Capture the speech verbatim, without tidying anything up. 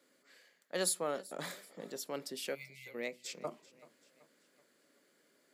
I just want I just want to show you the reaction.